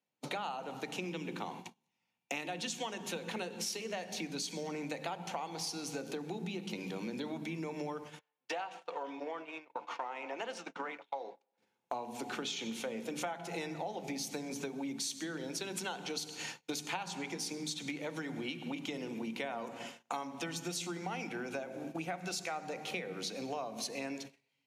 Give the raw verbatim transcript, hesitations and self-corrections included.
God of the kingdom to come. And I just wanted to kind of say that to you this morning, that God promises that there will be a kingdom and there will be no more death or mourning or crying. And that is the great hope of the Christian faith. In fact, in all of these things that we experience, and it's not just this past week, it seems to be every week, week in and week out, um, there's this reminder that we have this God that cares and loves. And